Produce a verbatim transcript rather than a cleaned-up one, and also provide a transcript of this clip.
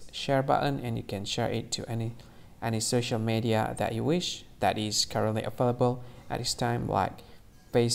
share button, and you can share it to any any social media that you wish that is currently available at this time, like